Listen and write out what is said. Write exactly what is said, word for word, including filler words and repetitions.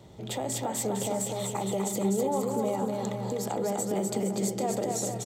Trespassing case against a New York mayor who is arrested to the disturbance.